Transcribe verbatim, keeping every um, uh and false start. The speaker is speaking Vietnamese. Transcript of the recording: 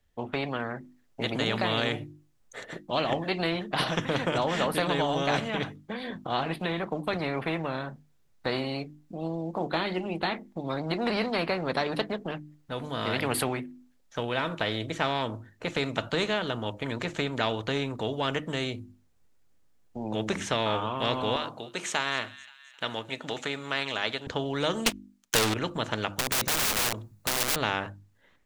Bộ phim mà người Disney những ông cái. ơi. Ủa lộn Disney. lộn lộn xem Disney ông một cái ơi. nha. Ờ, Disney nó cũng có nhiều phim mà. Thì ừ, có một cái dính nguyên tác mà dính dính ngay cái người ta yêu thích nhất nữa. Đúng Thì nói chung là rồi. xui. Xui lắm, tại vì biết sao không, cái phim Bạch Tuyết á là một trong những cái phim đầu tiên của Walt Disney, Ừ. của Pixar, ờ, của Đó. của Pixar, là một trong những cái bộ phim mang lại doanh thu lớn nhất từ lúc mà thành lập công ty đó, không có nghĩa là